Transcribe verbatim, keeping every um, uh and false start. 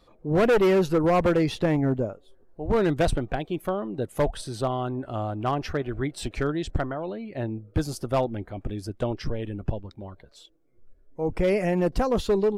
what it is that Robert A. Stanger does. Well, we're an investment banking firm that focuses on uh, non-traded REIT securities primarily and business development companies that don't trade in the public markets. Okay, and uh, tell us a little